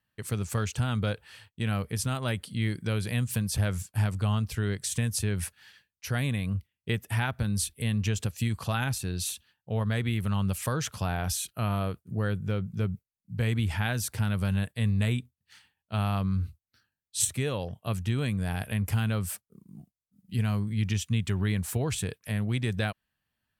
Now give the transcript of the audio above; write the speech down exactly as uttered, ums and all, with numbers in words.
for the first time. But, you know, it's not like you those infants have, have gone through extensive training. It happens in just a few classes, or maybe even on the first class, uh, where the the baby has kind of an innate um, skill of doing that, and kind of, you know, you just need to reinforce it. And we did that.